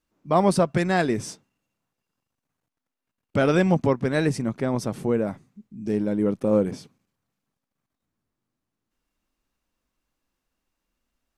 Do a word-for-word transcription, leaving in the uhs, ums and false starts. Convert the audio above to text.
Vamos a penales. Perdemos por penales y nos quedamos afuera de la Libertadores.